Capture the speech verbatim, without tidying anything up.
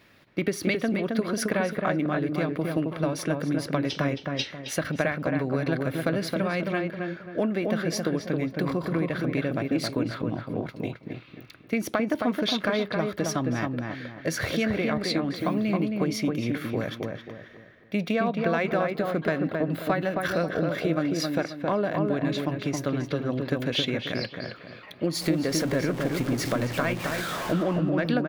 Die besmetting word toegeskryf aan die Maluti Appelfonk plaaslike munisipaliteit se gebrek aan behoorlike vullisverwydering, onwettige storting en toegegroeide gebiede wat nie skoongemaak word nie. Ten spyte van verskeie klagtes aan M A P is geen reaksie ontvang nie en die kwessie duur voort. Die D A bly daartoe verbind om veilige omgewings vir alle inwoners van Kestell en Todong te verseker. Ons doen dus 'n beroep op die munisipaliteit om onmiddellik